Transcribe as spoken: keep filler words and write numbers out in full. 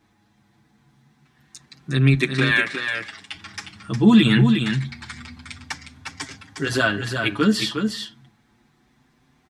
Let me declare, Let me declare a boolean, boolean result, result equals equals